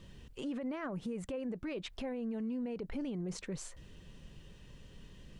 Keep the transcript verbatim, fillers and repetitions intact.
Even now he has gained the bridge, carrying your new-made Apillion, mistress.